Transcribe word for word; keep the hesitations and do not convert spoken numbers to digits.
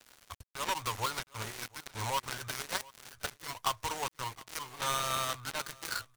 в целом довольно, если можно ли доверять таким опросам, для каких